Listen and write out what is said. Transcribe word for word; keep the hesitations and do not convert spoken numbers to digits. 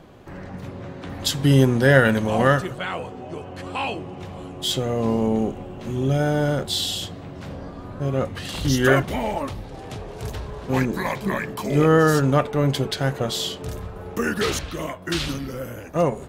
to be in there anymore. So let's head up here. You're not going to attack us. Biggest guy in the land. Oh.